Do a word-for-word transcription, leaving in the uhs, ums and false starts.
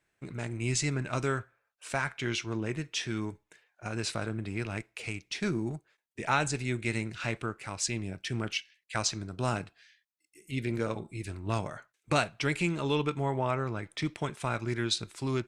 magnesium and other factors related to uh, this vitamin D, like K two, the odds of you getting hypercalcemia, too much calcium in the blood, even go even lower. But drinking a little bit more water, like two point five liters of fluid